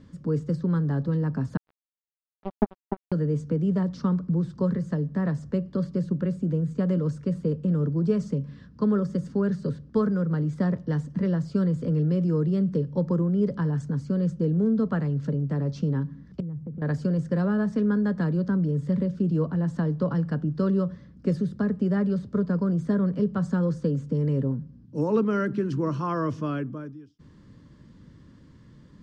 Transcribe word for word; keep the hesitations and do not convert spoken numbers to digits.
Después de su mandato en la Casa de despedida, Trump buscó resaltar aspectos de su presidencia de los que se enorgullece, como los esfuerzos por normalizar las relaciones en el Medio Oriente o por unir a las naciones del mundo para enfrentar a China. En las declaraciones grabadas, el mandatario también se refirió al asalto al Capitolio que sus partidarios protagonizaron el pasado seis de enero. All Americans were horrified by the